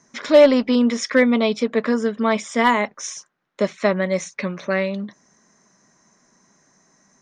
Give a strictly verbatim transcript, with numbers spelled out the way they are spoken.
I've clearly been discriminated because of my sex, the feminists complain.